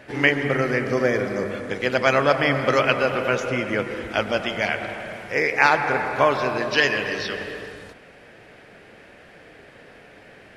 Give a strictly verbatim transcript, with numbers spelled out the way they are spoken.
Un membro del governo, perché la parola membro ha dato fastidio al Vaticano e altre cose del genere, insomma.